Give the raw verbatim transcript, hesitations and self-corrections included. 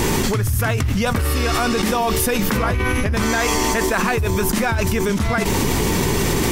What a sight. You ever see an underdog take flight in the night at the height of his God-given plight?